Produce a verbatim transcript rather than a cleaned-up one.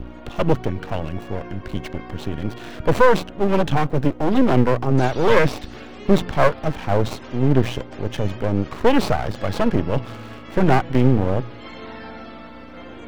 Republican calling for impeachment proceedings. But first, we want to talk with the only member on that list who's part of House leadership, which has been criticized by some people for not being more